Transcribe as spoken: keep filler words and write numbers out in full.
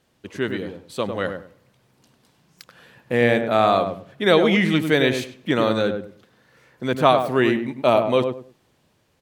the trivia somewhere. And, um, you know, we usually finish, you know, in the in the top three. Uh, most